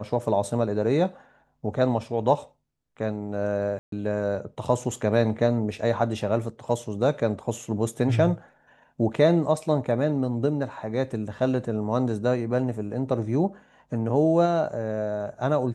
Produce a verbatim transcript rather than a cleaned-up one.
مشروع في العاصمة الإدارية، وكان مشروع ضخم. كان آه، ال- التخصص كمان كان مش أي حد شغال في التخصص ده، كان تخصص البوست تنشن. مم. وكان أصلا كمان من ضمن الحاجات اللي خلت المهندس ده يقبلني في الانترفيو إن هو آه، أنا قلت